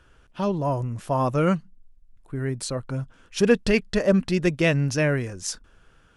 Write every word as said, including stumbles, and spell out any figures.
"How long, father," queried Sarka, "should it take to empty the Gens areas?"